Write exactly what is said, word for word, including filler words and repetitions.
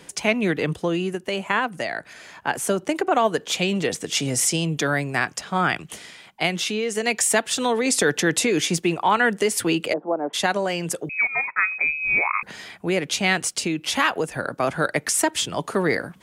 tenured employee that they have there. Uh, so think about all the changes that she has seen during that time. And she is an exceptional researcher, too. She's being honored this week as one of Chatelain's. We had a chance to chat with her about her exceptional career.